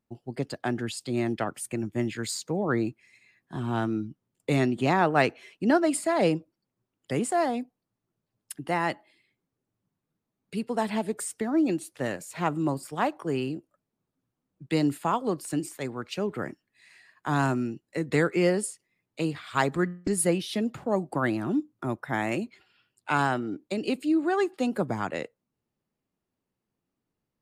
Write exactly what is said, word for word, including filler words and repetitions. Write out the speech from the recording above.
we'll get to understand Dark Skin Avenger's story. Um, and yeah, like, you know, they say, they say that people that have experienced this have most likely been followed since they were children. Um, there is a hybridization program, okay? Um, and if you really think about it,